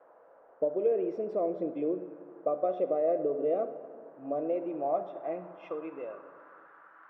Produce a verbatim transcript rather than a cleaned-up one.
Popular recent songs include Papa Shabaya Dogreya, Manne Di Moj, and Shori Daya.